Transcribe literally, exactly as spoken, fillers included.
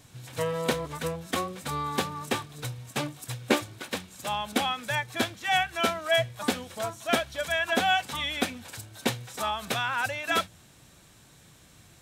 Someone that can generate a super surge of energy. Somebody to